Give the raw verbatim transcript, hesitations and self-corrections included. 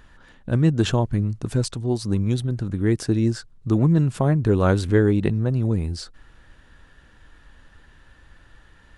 Amid the shopping, the festivals, the amusement of the great cities, the women find their lives varied in many ways.